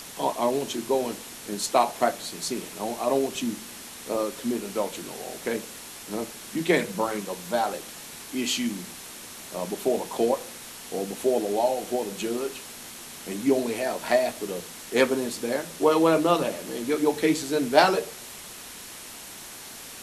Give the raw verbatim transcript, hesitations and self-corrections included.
I want you to go and, and stop practicing sin. I don't, I don't want you uh, committing adultery no more, okay? Uh, you can't bring a valid issue uh, before the court or before the law, before the judge, and you only have half of the evidence there. Well, well, another half, man. Your, your case is invalid.